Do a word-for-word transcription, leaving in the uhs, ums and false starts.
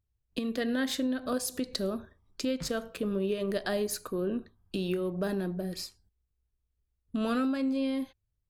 International Hospital tye cok ki Muyinga High School i yo Barnabas. Munu ma nyinge